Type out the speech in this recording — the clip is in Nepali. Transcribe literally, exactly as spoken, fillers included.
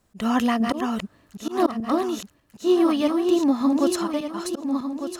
डरलाग्दो किन अनि के यो यति महँगो छ? कस्तो महँगो छ?